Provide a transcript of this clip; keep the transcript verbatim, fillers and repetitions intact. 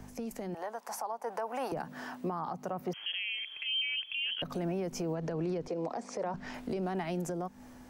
تخفيف للاتصالات الدولية مع أطراف الإقليمية والدولية المؤثرة لمنع انزلاق